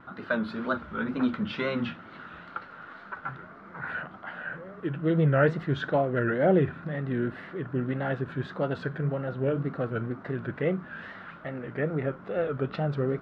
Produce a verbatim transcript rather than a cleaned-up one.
defensively? Is there anything you can change? It will be nice if you score very early, and you, it will be nice if you score the second one as well, because then we killed the game. And again, we had uh, the chance where we